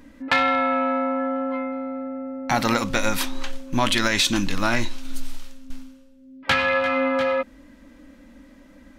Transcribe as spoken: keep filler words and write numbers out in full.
Add a little bit of modulation and delay.